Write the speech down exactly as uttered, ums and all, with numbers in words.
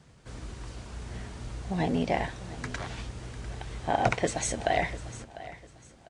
Oh, I need a, a possessive there.